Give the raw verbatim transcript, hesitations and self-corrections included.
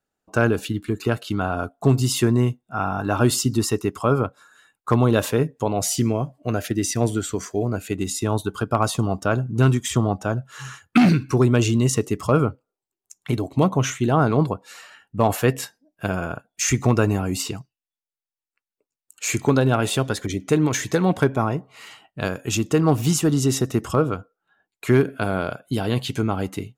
Philippe Leclerc qui m'a conditionné à la réussite de cette épreuve. Comment il a fait? Pendant six mois, on a fait des séances de sophro, on a fait des séances de préparation mentale, d'induction mentale pour imaginer cette épreuve. Et donc moi, quand je suis là à Londres, bah en fait, euh, je suis condamné à réussir. Je suis condamné à réussir parce que j'ai tellement, je suis tellement préparé, euh, j'ai tellement visualisé cette épreuve que euh, y a rien qui peut m'arrêter.